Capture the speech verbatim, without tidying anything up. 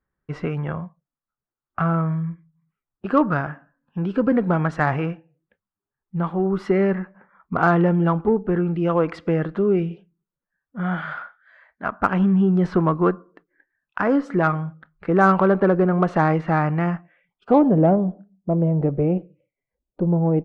Sa inyo. Um, ikaw ba? Hindi ka ba nagmamasahe? Naku, sir. Maalam lang po pero hindi ako eksperto eh. Ah, napakahinhi niya sumagot. Ayos lang. Kailangan ko lang talaga ng masahe sana. Ikaw na lang. Mamayang gabi. Tumango